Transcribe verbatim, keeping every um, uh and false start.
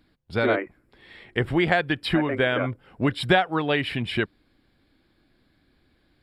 Is that right? It? If we had the two I of them, so. which that relationship